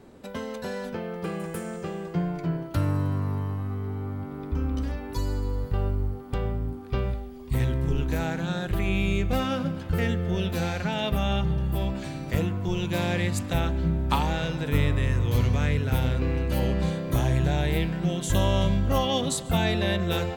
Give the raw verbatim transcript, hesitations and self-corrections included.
El pulgar arriba, el pulgar abajo, el pulgar está alrededor bailando. Baila en los hombros, baila en la